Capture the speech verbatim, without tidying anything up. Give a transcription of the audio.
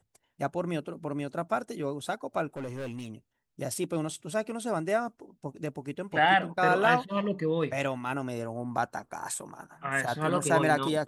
Ya por mi otro, por mi otra parte, yo saco para el colegio del niño. Y así, pues uno, tú sabes que uno se bandea po- po- de poquito en poquito en Claro, cada pero a eso lado. es a lo que voy. Pero, mano, me dieron un batacazo, mano. O A sea, eso es a tú lo no que sabes, voy. mira, aquí, No,